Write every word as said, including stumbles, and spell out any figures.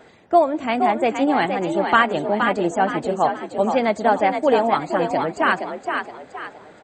跟我们谈一谈，在今天晚上你说八点公开这个消息之后，我们现在知道在互联网上整个炸